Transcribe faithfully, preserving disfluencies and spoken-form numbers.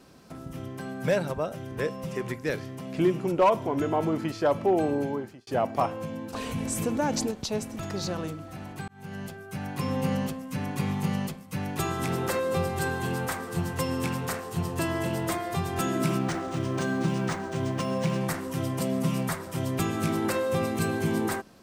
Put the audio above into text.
Merhaba ve tebrikler. Klinikum Doktor, my mamy ficha po i ficha pa. Srdačne čestitke želim.